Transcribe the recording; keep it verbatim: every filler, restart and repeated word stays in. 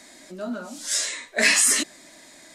Non, non, non.